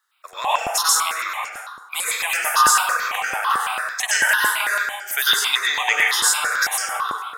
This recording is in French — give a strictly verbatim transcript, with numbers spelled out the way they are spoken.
Faisons